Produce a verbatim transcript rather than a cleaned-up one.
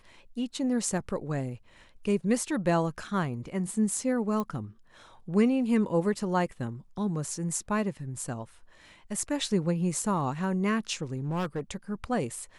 each in their separate way, gave Mister Bell a kind and sincere welcome, winning him over to like them almost in spite of himself, especially when he saw how naturally Margaret took her place